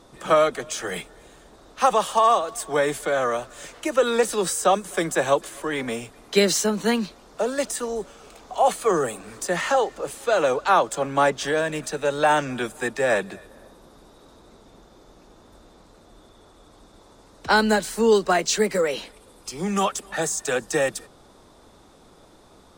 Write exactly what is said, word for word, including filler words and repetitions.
Purgatory. Have a heart, Wayfarer. Give a little something to help free me. Give something? A little offering to help a fellow out on my journey to the land of the dead. I'm not fooled by trickery. Do not pester dead